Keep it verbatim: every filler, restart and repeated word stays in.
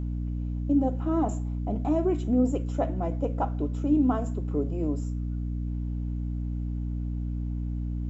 In the past, an average music track might take up to three months to produce.